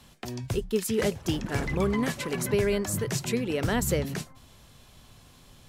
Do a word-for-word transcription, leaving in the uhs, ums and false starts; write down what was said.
It gives you a deeper, more natural experience that's truly immersive.